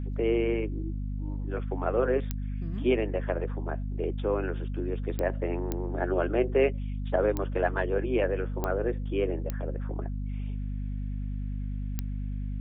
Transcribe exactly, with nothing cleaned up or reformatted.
eh, los fumadores uh-huh. quieren dejar de fumar. De hecho, en los estudios que se hacen anualmente, sabemos que la mayoría de los fumadores quieren dejar de fumar.